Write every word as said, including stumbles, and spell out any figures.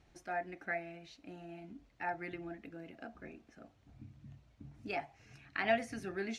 starting to crash, and I really wanted to go ahead and upgrade. So yeah, I know this is a really